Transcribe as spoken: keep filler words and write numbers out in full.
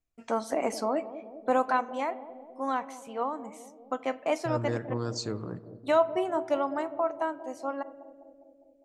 Entonces, eso es, pero cambiar con acciones, porque eso es lo que te... Cambiar con acción, ¿eh? Yo opino que lo más importante son las